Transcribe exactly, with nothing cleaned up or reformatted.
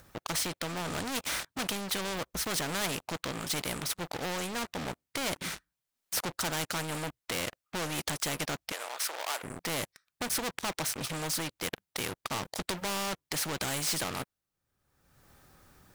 おかしいと思うのに、まあ、現状そうじゃないことの事例もすごく多いなと思って、すごく課題感に思って フォービー 立ち上げたっていうのがすごいあるので、まあ、すごいパーパスに紐づいてるっていうか、言葉ってすごい大事だなって